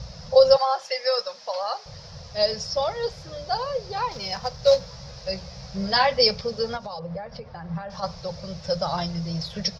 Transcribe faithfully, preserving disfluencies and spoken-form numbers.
O zaman seviyordum falan. Eee, sonrasında, yani, hot dog, eee, nerede yapıldığına bağlı. Gerçekten her hot dog'un tadı aynı değil. Sucuk